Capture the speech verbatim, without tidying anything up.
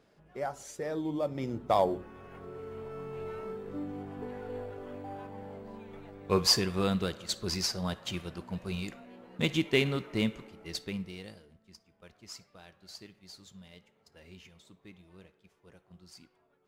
É a célula mental. Observando a disposição ativa do companheiro, meditei no tempo que despendera antes de participar dos serviços médicos da região superior a que fora conduzido.